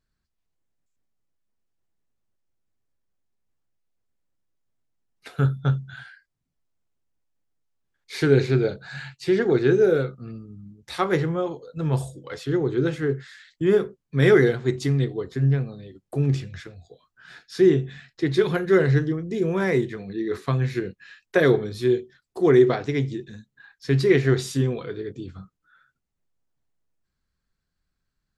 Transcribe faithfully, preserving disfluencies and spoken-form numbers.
是的，是的。其实我觉得，嗯，他为什么那么火？其实我觉得是因为没有人会经历过真正的那个宫廷生活，所以这《甄嬛传》是用另外一种这个方式带我们去过了一把这个瘾，所以这个是吸引我的这个地方。